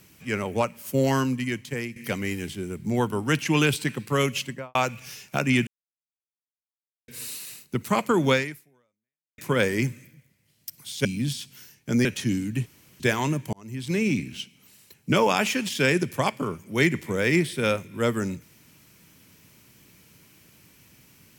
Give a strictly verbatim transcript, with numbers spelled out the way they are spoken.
You know, what form do you take? I mean, is it a more of a ritualistic approach to God? How do you do it? The proper way for a pray says, and the attitude down upon his knees. No, I should say the proper way to pray is, uh, Reverend